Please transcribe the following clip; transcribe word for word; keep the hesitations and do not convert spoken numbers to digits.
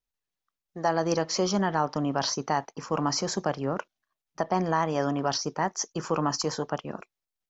De la Direcció General d'Universitat i Formació Superior depèn l'Àrea d'Universitats i Formació Superior.